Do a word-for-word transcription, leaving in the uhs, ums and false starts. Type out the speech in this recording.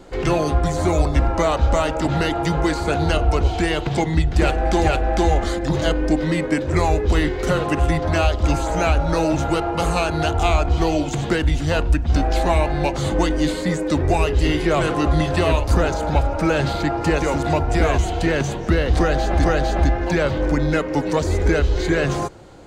Don't be zoned bye-bye, you make you wish I never there for me. I thought, I thought you ever me the long way, perfectly not your snot nose, wet behind the eye nose. Betty having the trauma, waiting she's the one, yeah, yeah. Never me impress my flesh, I guess is my best guess bet. Fresh, fresh to death whenever I step chest.